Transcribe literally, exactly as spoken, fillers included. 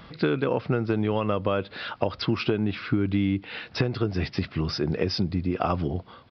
der offenen Seniorenarbeit auch zuständig für die Zentren sechzig plus in Essen, die die A W O